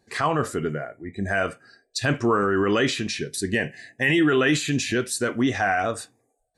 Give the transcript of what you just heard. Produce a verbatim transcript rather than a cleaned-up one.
counterfeit of that. We can have temporary relationships. Again, any relationships that we have